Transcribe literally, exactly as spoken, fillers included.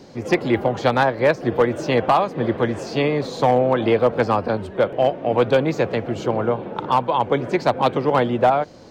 Politique, les fonctionnaires restent, les politiciens passent, mais les politiciens sont les représentants du peuple. On, on va donner cette impulsion-là. En, en politique, ça prend toujours un leader.